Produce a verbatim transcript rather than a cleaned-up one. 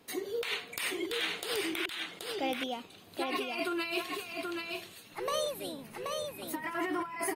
कर दिया कर दिया तूने तूने अमेजिंग अमेजिंग।